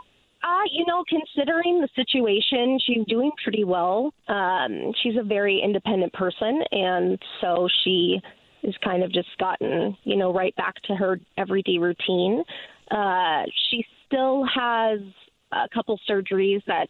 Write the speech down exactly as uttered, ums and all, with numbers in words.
Uh, you know, considering the situation, she's doing pretty well. Um, she's a very independent person, and so she has kind of just gotten, you know, right back to her everyday routine. Uh, she still has a couple surgeries that